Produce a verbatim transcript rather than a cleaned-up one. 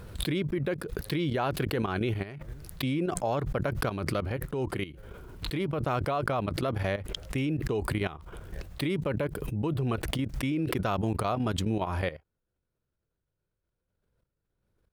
تری پٹک تری یاتر کے معنی ہیں تین اور پٹک کا مطلب ہے ٹوکری۔ تری پتاکا کا مطلب ہے تین ٹوکریاں۔ تری پٹک بدھ مت کی تین کتابوں کا مجموعہ ہے۔